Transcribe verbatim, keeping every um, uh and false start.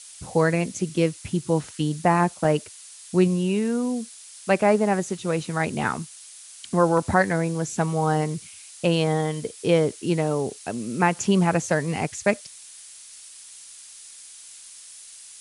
important to give people feedback. Like when you, like I even have a situation right now where we're partnering with someone and it, you know, my team had a certain expectation